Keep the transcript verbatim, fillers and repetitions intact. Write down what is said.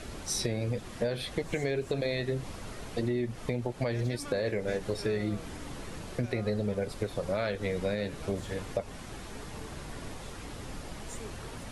Sim, eu acho que o primeiro também ele, ele tem um pouco mais de mistério, né? Você ir entendendo melhor os personagens, né? Tipo, de, tá.